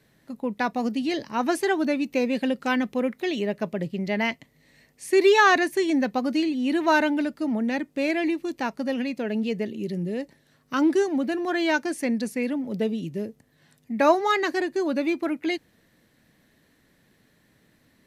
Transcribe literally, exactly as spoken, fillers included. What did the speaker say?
குட்டா பகுதியில் அவசர உதவி தேவைகளுக்கான பொருட்கள் இறக்கப்படுகின்றன. சிரியா அரசு இந்த பகுதியில் இரு வாரங்களுக்கு முன்னர் பேரழிவு தாக்குதல்களை தொடங்கியதில் இருந்து அங்கு முதன்முறையாக சென்று சேரும் உதவி இது. டௌமா நகருக்கு உதவி பொருட்களை